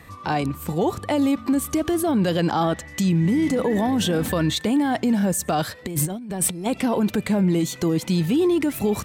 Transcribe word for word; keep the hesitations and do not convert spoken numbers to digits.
Ein Fruchterlebnis der besonderen Art. Die milde Orange von Stenger in Hösbach. Besonders lecker und bekömmlich durch die wenige Frucht